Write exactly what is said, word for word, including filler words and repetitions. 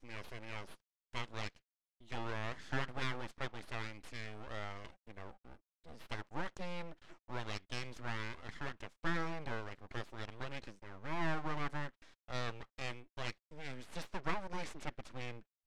you know, from else, but like your uh, hardware was probably starting to, uh, you know, stop working, or like games were hard to find, or like request a lot of money because they're rare or whatever. Um, and like, you know, it's just the real relationship between